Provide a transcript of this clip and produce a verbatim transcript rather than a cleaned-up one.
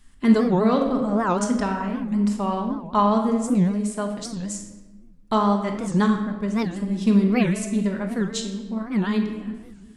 and the world will allow to die and fall all that is merely selfishness, all that does not represent for the human race either a virtue or an idea.